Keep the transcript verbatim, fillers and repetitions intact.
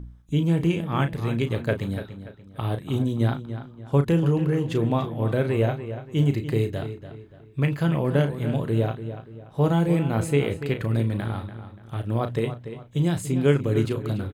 ᱤᱧ ᱟᱹᱰᱤ ᱟᱸᱴ ᱨᱮᱸᱜᱮᱡ ᱟᱠᱟᱫᱤᱧᱟᱹ ᱟᱨ ᱤᱧ ᱤᱧᱟᱹᱜ ᱦᱳᱴᱮᱞ ᱨᱩᱢ ᱨᱮ ᱡᱚᱢᱟᱜ ᱚᱰᱟᱨ ᱨᱮᱭᱟᱜ ᱤᱧ ᱨᱤᱠᱟᱹᱭᱮᱫᱟ, ᱢᱮᱱᱠᱷᱟᱱ ᱚᱰᱟᱨ ᱮᱢᱚᱜ ᱨᱮᱭᱟᱜ ᱦᱚᱨᱟ ᱨᱮ ᱱᱟᱥᱮ ᱮᱴᱠᱮᱴᱚᱬᱮ ᱢᱮᱱᱟᱜᱼᱟ ᱟᱨ ᱱᱚᱶᱟᱛᱮ ᱤᱧᱟᱹᱜ ᱥᱤᱸᱜᱟᱹᱲ ᱵᱟᱹᱲᱤᱡᱚᱜ ᱠᱟᱱᱟ ᱾